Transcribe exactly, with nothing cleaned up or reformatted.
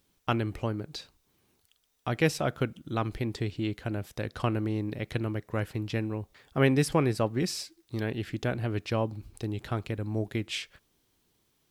unemployment. I guess I could lump into here kind of the economy and economic growth in general. I mean, this one is obvious. You know, if you don't have a job, then you can't get a mortgage.